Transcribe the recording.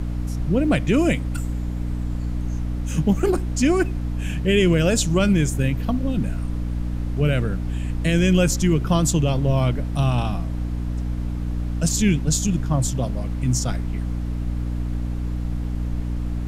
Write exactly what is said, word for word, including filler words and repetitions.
What am I doing? What am I doing? Anyway, let's run this thing. Come on now. Whatever. And then let's do a console.log. Uh, let's do let's do the console.log inside here.